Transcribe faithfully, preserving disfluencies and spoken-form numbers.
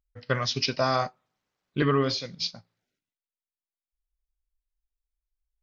per una società libero professionista.